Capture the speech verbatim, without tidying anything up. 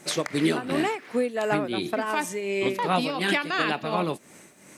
sua opinione. Ma non è quella la, Quindi, la frase... Infatti, infatti io ho chiamato... quella parola